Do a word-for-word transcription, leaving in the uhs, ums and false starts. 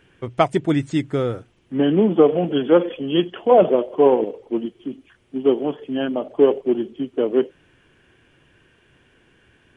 partis politiques. Mais nous avons déjà signé trois accords politiques. Nous avons signé un accord politique avec